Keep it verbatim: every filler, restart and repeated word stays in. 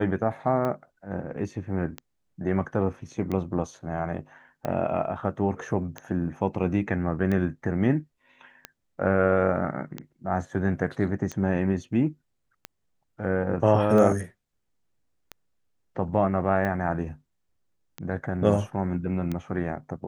بتاعها اس اف ام ال. دي مكتبة في السي بلس بلس يعني. آه، اخدت ورك شوب في الفترة دي، كان ما بين الترمين آه، مع ستودنت اكتيفيتي اسمها ام اس بي. اه، حلو فطبقنا أوي. بقى يعني عليها. ده كان اه، مشروع من ضمن المشاريع. طب